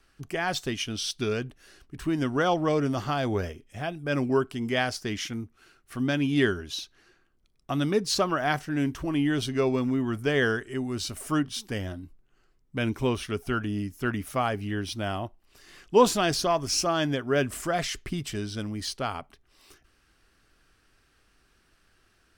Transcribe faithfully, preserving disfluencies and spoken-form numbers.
gas station stood between the railroad and the highway. It hadn't been a working gas station for many years. On the midsummer afternoon twenty years ago when we were there, it was a fruit stand. Been closer to thirty, thirty-five years now. Lois and I saw the sign that read Fresh Peaches, and we stopped.